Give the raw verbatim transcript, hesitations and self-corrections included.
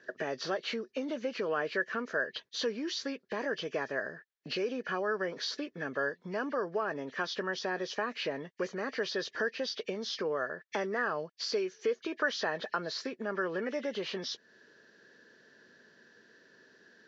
Beds let you individualize your comfort, so you sleep better together. J D Power ranks Sleep Number number one in customer satisfaction with mattresses purchased in-store. And now, save fifty percent on the Sleep Number limited edition